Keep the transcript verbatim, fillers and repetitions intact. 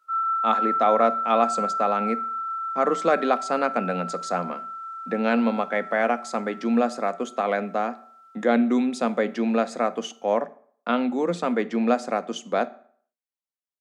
Ahli Taurat Allah semesta langit haruslah dilaksanakan dengan seksama, dengan memakai perak sampai jumlah seratus talenta, gandum sampai jumlah seratus kor, anggur sampai jumlah seratus bat,